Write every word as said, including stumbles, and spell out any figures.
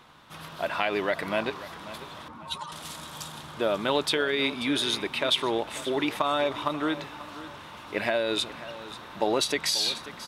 I'd highly recommend it. The military uses the Kestrel forty-five hundred. It has ballistics